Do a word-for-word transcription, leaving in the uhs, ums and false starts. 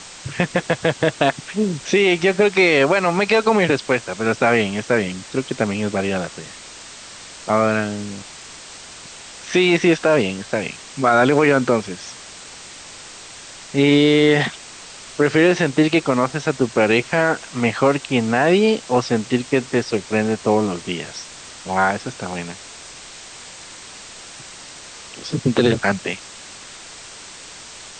Sí, yo creo que, bueno, me quedo con mi respuesta, pero está bien, está bien. Creo que también es válida la tuya. Ahora, sí, sí, está bien, está bien. Va, dale voy yo entonces. Y ¿prefieres sentir que conoces a tu pareja mejor que nadie o sentir que te sorprende todos los días? Ah, esa está buena. Eso es interesante.